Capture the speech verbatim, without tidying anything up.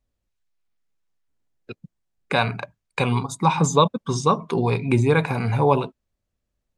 كان كان مصلحة الضابط بالظبط، والجزيرة كان هو